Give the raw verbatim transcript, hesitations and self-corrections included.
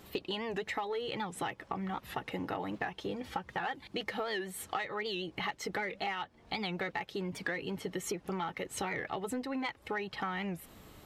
fit in the trolley, and I was like, I'm not fucking going back in, fuck that, because I already had to go out and then go back in to go into the supermarket, so I wasn't doing that three times.